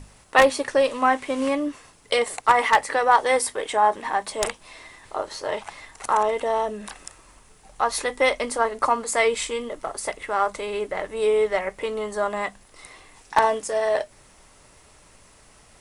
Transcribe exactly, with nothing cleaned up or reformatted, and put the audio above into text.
Basically, in my opinion, if I had to go about this, which I haven't had to, obviously, I'd um, I'd slip it into like a conversation about sexuality, their view, their opinions on it, and uh,